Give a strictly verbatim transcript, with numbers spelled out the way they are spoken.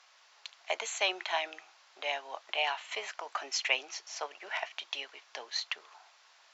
At the same time, there, were, there are physical constraints, so you have to deal with those too.